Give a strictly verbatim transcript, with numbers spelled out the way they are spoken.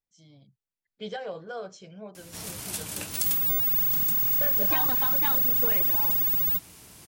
己比较有热情或者是兴趣的事情。但是这样的方向是对的啊。